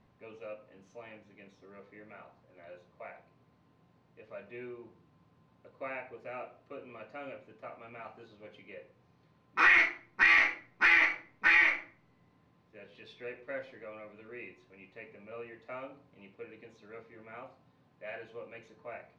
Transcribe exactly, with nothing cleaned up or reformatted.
goes up and slams against the roof of your mouth, and that is a quack. If I do a quack without putting my tongue up to the top of my mouth, this is what you get. That's just straight pressure going over the reeds. When you take the middle of your tongue and you put it against the roof of your mouth, that is what makes a quack.